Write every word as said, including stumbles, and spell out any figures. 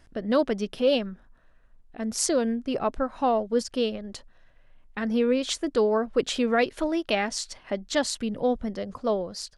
But nobody came, and soon the upper hall was gained, and he reached the door which he rightfully guessed had just been opened and closed.